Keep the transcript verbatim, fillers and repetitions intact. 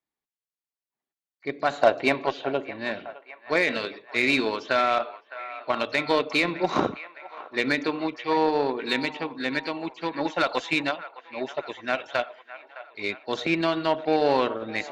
¿Qué pasatiempo suelo tener? Bueno, te digo, o sea, cuando tengo tiempo, le meto mucho, le meto, le meto mucho, me gusta la cocina, me gusta cocinar, o sea, eh, cocino no por necesidad